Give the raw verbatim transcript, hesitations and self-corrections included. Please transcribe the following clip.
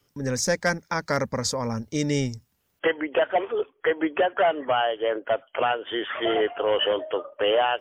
menyelesaikan akar persoalan ini. Kebijakan kebijakan baik yang transisi terus untuk P H